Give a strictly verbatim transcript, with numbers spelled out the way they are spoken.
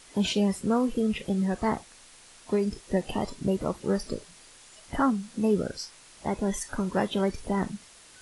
and she has no hinge in her bag," grinned the cat made of worsted. "Come, neighbors, let us congratulate them."